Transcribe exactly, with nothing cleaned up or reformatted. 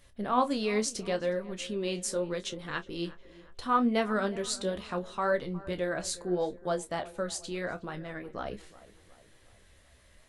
In all the years together which he made so rich and happy, Tom never understood how hard and bitter a school was that first year of my married life.